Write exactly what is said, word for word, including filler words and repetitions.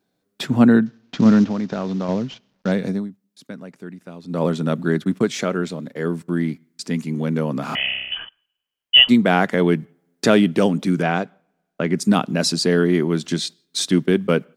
two hundred thousand dollars, two hundred twenty thousand dollars, right? I think we spent like thirty thousand dollars in upgrades. We put shutters on every stinking window in the house. Looking back, I would tell you don't do that. Like, it's not necessary. It was just stupid, but